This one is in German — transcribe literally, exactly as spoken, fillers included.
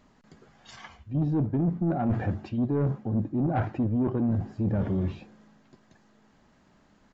Diese binden an Peptide und inaktivieren sie dadurch.